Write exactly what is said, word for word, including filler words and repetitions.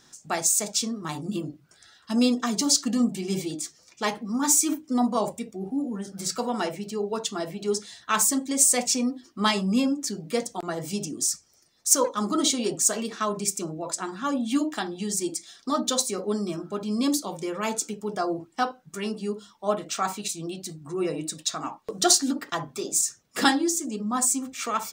by searching my name. I mean, I just couldn't believe it. Like, massive number of people who discover my video, watch my videos, are simply searching my name to get on my videos. So I'm going to show you exactly how this thing works and how you can use it. Not just your own name, but the names of the right people that will help bring you all the traffic you need to grow your YouTube channel. Just look at this. Can you see the massive traffic